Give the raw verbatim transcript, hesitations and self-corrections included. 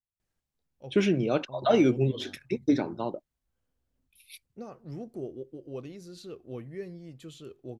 就是 OK，你要找到一个工作是肯定可以找得到的。那如果我我我的意思是我愿意，就是我